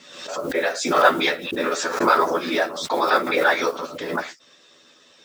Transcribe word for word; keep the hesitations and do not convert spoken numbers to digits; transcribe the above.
fronteras, sino también de los hermanos bolivianos, como también hay otros que